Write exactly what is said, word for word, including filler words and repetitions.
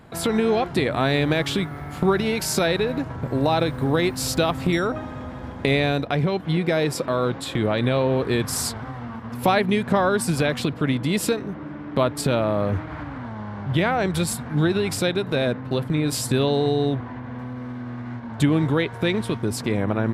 That's our new update. I am actually pretty excited. A lot of great stuff here, and I hope you guys are too. I know it's five new cars is actually pretty decent, but uh, yeah, I'm just really excited that Polyphony is still doing great things with this game, and I'm